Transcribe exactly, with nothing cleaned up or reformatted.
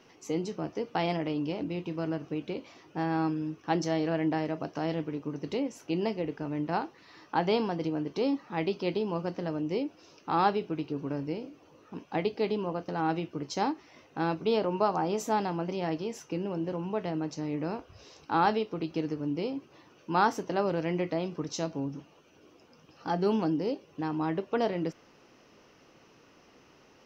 செஞ்சு பார்த்து பயனடைங்க. Beauty parlour போயிட்டு அஞ்சாயிரம் ரெண்டாயிரம் பத்தாயிரம் இப்படி கொடுத்துட்டு ஸ்கின்னை கெடுக்க வேண்டாம். அதே மாதிரி வந்துட்டு அடிக்கடி முகத்தில் வந்து ஆவி பிடிக்கக்கூடாது. அடிக்கடி முகத்தில் ஆவி பிடிச்சா அப்படியே ரொம்ப வயசான மாதிரி ஆகி ஸ்கின் வந்து ரொம்ப டேமேஜ் ஆகிடும். ஆவி பிடிக்கிறது வந்து மாதத்தில் ஒரு ரெண்டு டைம் பிடிச்சா போதும். அதுவும் வந்து நாம் அடுப்பில் ரெண்டு